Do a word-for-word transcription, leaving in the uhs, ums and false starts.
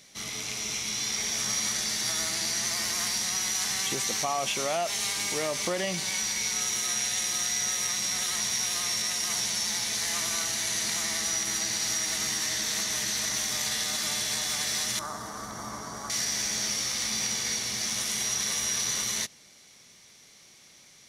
Just to polish her up real pretty.